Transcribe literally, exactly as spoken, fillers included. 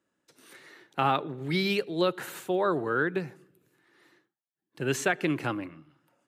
Uh, we look forward to the second coming